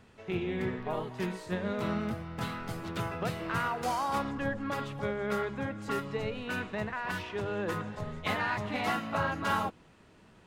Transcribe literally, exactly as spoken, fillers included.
Here all too soon. But I wandered much further today than I should, and I can't find my